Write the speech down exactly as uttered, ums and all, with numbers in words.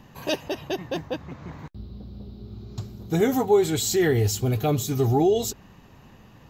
The Hoover Boys are serious when it comes to the rules